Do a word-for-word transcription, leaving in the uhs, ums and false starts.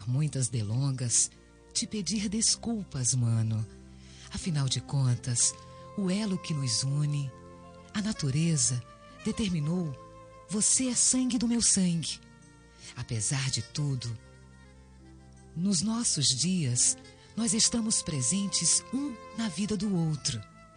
muitas delongas, te pedir desculpas, mano. Afinal de contas, o elo que nos une, a natureza determinou, você é sangue do meu sangue. Apesar de tudo, nos nossos dias, nós estamos presentes um na vida do outro.